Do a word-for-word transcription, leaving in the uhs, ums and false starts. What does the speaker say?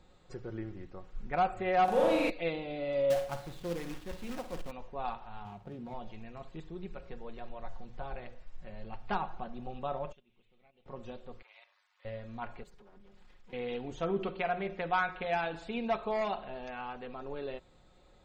Grazie per l'invito. Grazie a voi, e assessore e vice sindaco, sono qua uh, primo oggi nei nostri studi perché vogliamo raccontare eh, la tappa di Monbaroccia di questo grande progetto che è eh, Marche Studio. E un saluto chiaramente va anche al sindaco, eh, ad Emanuele